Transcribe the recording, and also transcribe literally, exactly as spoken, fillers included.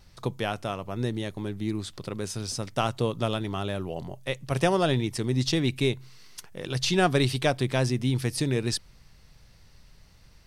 scoppiata la pandemia, come il virus potrebbe essere saltato dall'animale all'uomo. E partiamo dall'inizio. Mi dicevi che eh, la Cina ha verificato i casi di infezioni respiratori